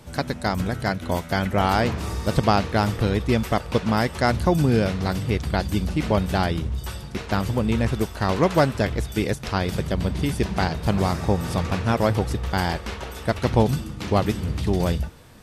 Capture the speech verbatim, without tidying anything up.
ฆาตกรรมและการก่อการร้ายรัฐบาลกลางเผยเตรียมปรับกฎหมายการเข้าเมืองหลังเหตุกราดยิงที่บอนไดติดตามทั้งหมดนี้ในสรุปข่าวรอบวันจาก เอส บี เอส ไทยประจำวันที่สิบแปดธันวาคมสองพันห้าร้อยหกสิบแปดกับกระผมวาริศ หนุนช่วย